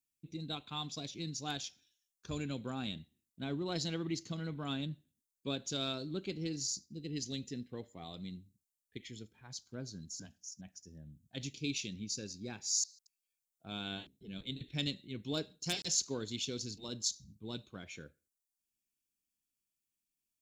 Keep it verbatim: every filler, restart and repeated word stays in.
linkedin.com slash in slash Conan O'Brien. And I realize not everybody's Conan O'Brien, but uh, look at his look at his LinkedIn profile. I mean, pictures of past presidents next next to him. Education, he says yes. Uh, you know, independent, you know, blood test scores. He shows his blood blood pressure.